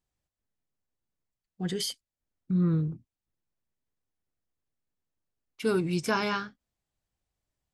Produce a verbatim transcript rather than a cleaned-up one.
我就喜，嗯，就瑜伽呀。